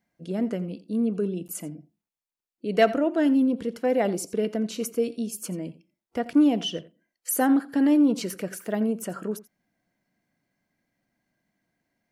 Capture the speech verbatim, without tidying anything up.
легендами и небылицами. И добро бы они не притворялись при этом чистой истиной. Так нет же, в самых канонических страницах русского